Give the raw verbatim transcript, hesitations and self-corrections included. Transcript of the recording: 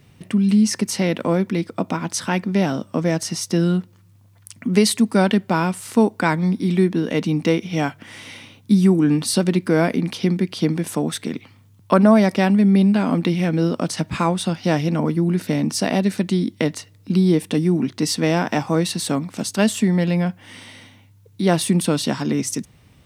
du lige skal tage et øjeblik og bare trække vejret og være til stede. Hvis du gør det bare få gange i løbet af din dag her i julen, så vil det gøre en kæmpe, kæmpe forskel. Og når jeg gerne vil minde dig om det her med at tage pauser her hen over juleferien, så er det fordi, at lige efter jul desværre er højsæson for stresssygemeldinger. Jeg synes også, jeg har læst et